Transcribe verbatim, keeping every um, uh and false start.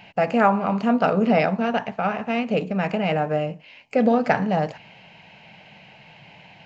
là cái ông ông thám tử thì ông phá tại phá phá thiệt, nhưng mà cái này là về cái bối cảnh là